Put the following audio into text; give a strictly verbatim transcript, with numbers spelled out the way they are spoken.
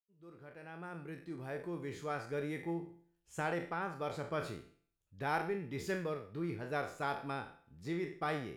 दुर्घटनामा मृत्यु भएको विश्वास गरिएको साढे पाँच वर्षपछि डार्विन डिसेम्बर दुई हजार सातमा जीवित पाइए।